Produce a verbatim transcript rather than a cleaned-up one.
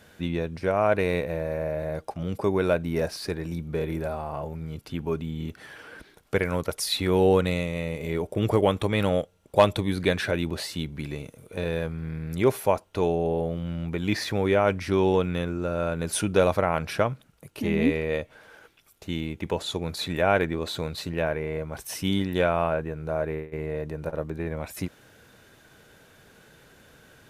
di viaggiare è comunque quella di essere liberi da ogni tipo di prenotazione e- o comunque quantomeno quanto più sganciati possibili. Ehm, io ho fatto un bellissimo viaggio nel, nel sud della Francia Mhm. che ti, ti posso consigliare, ti posso consigliare Marsiglia, di andare, di andare a vedere Marsiglia